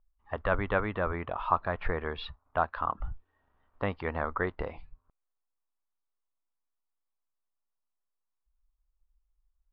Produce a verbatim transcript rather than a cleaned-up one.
at w w w dot hawkeye traders dot com. Thank you and have a great day.